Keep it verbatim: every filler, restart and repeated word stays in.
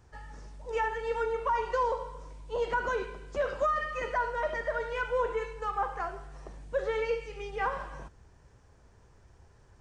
Я за него не пойду, и никакой чехотки со мной от этого не будет, Номасан. Пожалейте меня.